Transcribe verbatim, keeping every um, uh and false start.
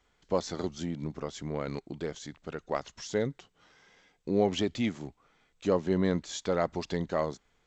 possa reduzir no próximo ano o déficit para quatro por cento. Um objetivo que obviamente estará posto em causa